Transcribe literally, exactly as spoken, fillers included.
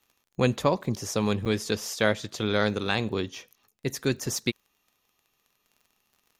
When talking to someone who has just started to learn the language, it's good to speak